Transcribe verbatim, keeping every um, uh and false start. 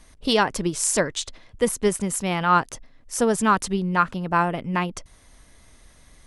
He ought to be searched. This businessman ought, so as not to be knocking about at night.